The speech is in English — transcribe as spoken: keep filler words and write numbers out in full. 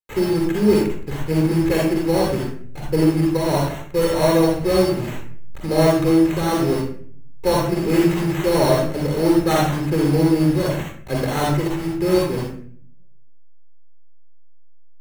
to include the state-incentive losses ability bar for all of Brownsville, small gold sandwood, coffee eighty stars and the old-fashioned ceremonial dress and the ancestry turban.